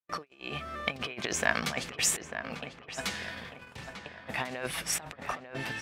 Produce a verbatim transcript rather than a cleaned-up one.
engages them, like there's them, like there's a kind of separate kind of